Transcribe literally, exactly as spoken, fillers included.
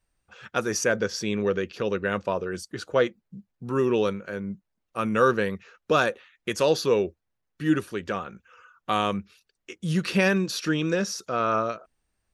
as I said, the scene where they kill the grandfather is, is quite brutal and, and unnerving, but it's also beautifully done. Um, you can stream this. Uh,